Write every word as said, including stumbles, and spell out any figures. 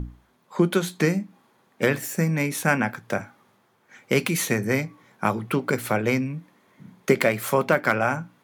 Ούτως δε έλθεν εις άνακτα, έκυσε δε αυτού κεφαλήν, τε καηφώτα καλά,